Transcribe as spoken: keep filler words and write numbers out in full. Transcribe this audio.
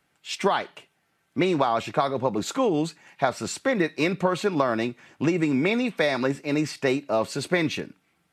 strike. Meanwhile, Chicago Public Schools have suspended in-person learning, leaving many families in a state of suspension.